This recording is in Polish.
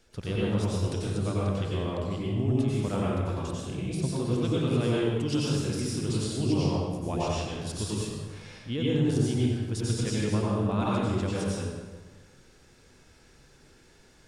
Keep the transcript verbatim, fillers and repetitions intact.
który ja po prostu nazywam takiego multiforalny. Są to różnego rodzaju duże serwisy, które służą właśnie dyskusji. Jednym z nich wyspecjalizowano bardziej w działce